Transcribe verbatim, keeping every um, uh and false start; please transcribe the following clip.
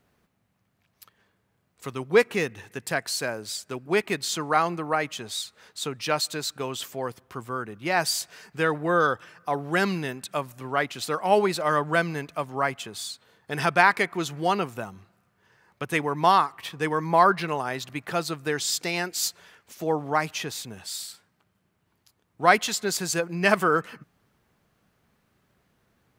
For the wicked, the text says, the wicked surround the righteous, so justice goes forth perverted. Yes, there were a remnant of the righteous. There always are a remnant of righteous. And Habakkuk was one of them. But they were mocked. They were marginalized because of their stance for righteousness. Righteousness has never